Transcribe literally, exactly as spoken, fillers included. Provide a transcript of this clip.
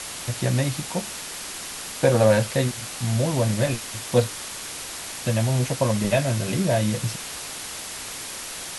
aquí a México, pero la verdad es que hay muy buen nivel. Pues tenemos mucho colombiano en la liga y